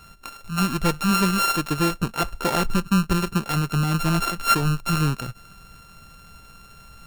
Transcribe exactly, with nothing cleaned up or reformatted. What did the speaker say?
Die über diese Liste gewählten Abgeordneten bildeten eine gemeinsame Fraktion Die Linke.